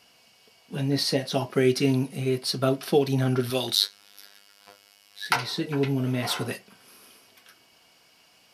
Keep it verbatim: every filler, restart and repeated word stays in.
when this set's operating, it's about fourteen hundred volts, so you certainly wouldn't want to mess with it.